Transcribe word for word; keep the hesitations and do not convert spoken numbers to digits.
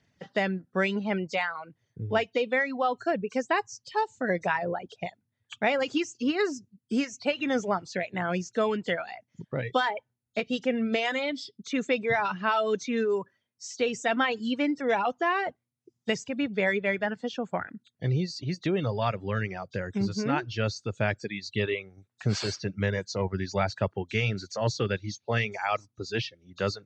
let them bring him down mm-hmm. like they very well could, because that's tough for a guy like him, right? Like he's he is he's taking his lumps right now. He's going through it. Right. But if he can manage to figure out how to stay semi-even throughout that, this could be very, very beneficial for him. And he's he's doing a lot of learning out there, because mm-hmm. it's not just the fact that he's getting consistent minutes over these last couple of games. It's also that he's playing out of position. He doesn't